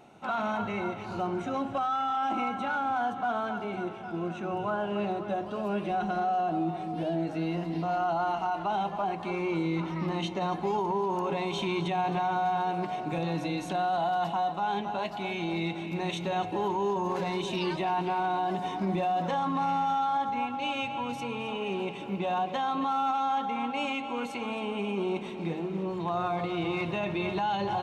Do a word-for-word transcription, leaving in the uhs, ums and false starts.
बांधे गम शुफाह जास बांधे कुशवर्त तो जहान गज़े बाहबा पके नश्ता कुरैशी जानान गज़े साहबान पके नश्ता कुरैशी जानान ब्यादमा दिने कुसी ब्यादमा दिने कुसी गंवाड़ी द बिलाल